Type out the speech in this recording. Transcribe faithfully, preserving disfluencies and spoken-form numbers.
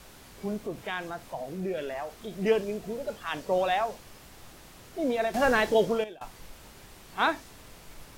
คุณฝึกการมาสองเดือนแล้วอีกเดือนนึงคุณก็จะผ่านโปรแล้วไม่มีอะไรพัฒนาตัวคุณเลยเหรอฮะ